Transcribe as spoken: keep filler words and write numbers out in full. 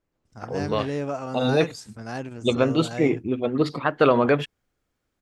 هنعمل والله. ايه بقى، انا انا عارف، نفسي انا عارف الصراحة. ليفاندوسكي ايوه. ليفاندوسكي حتى لو ما جابش